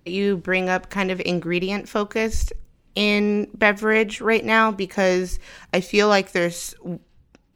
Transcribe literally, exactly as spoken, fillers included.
You bring up kind of ingredient focused in beverage right now, because I feel like there's